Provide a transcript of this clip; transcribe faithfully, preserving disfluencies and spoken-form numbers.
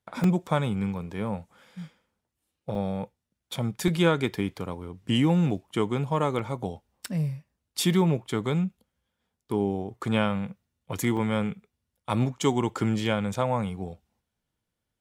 한복판에 있는 건데요. 음. 어, 참 특이하게 돼 있더라고요. 미용 목적은 허락을 하고 네. 치료 목적은 또 그냥 어떻게 보면 암묵적으로 금지하는 상황이고